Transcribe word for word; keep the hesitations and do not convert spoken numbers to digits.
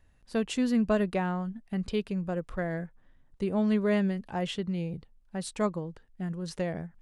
So choosing but a gown, and taking but a prayer, the only raiment I should need, I struggled, and was there.